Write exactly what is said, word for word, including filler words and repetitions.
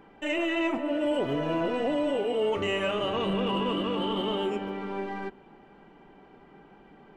无量。